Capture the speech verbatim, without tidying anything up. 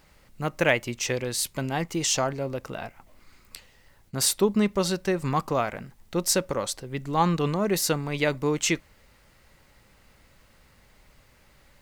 на третій через пенальті Шарля Леклера. Наступний позитив – Макларен. Тут все просто. Від Ландо Норріса ми якби очікували